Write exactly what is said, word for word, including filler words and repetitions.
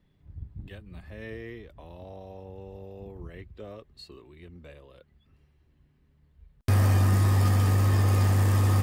Getting the hay all raked up so that we can bale it.